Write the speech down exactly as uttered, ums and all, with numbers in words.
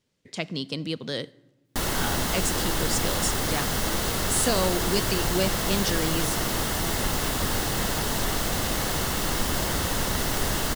technique and be able to uh, execute those skills. Yeah. So with the with injuries,